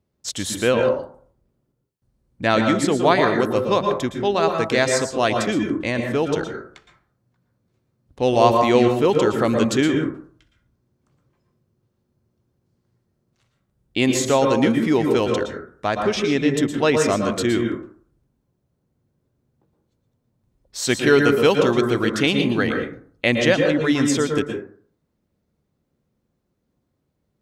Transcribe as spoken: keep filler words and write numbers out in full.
To spill. Now, now use, use a wire with a hook to pull out the gas supply tube and filter. Pull off the old filter from the tube. Install the new fuel filter by pushing it into place on the tube. Secure the filter with the retaining ring and gently reinsert the